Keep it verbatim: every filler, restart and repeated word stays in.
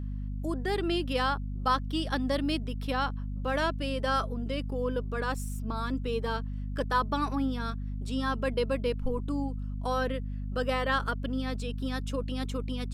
उद्धर में गेआ बाकी अंदर में दिक्खेआ बड़ा पेदा उं'दे कोल बड़ा समान पेदा कताबां होइयां जि'यां बड्डे बड्डे फोटू और बगैरा अपनियां जेह्कियां छोटियां छोटियां